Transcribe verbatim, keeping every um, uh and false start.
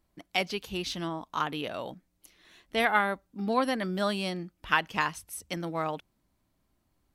educational audio. There are more than a million podcasts in the world.